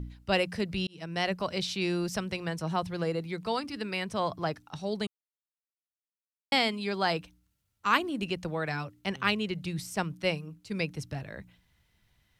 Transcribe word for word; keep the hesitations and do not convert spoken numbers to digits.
but it could be a medical issue, something mental health related. You're going through the mantle, like holding, and you're like, I need to get the word out and I need to do something to make this better.